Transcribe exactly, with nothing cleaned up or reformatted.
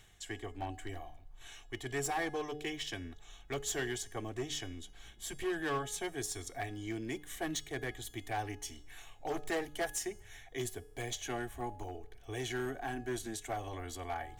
District of Montreal, with a desirable location, luxurious accommodations, superior services, and unique French Quebec hospitality. Hôtel Cartier is the best choice for both leisure and business travelers alike.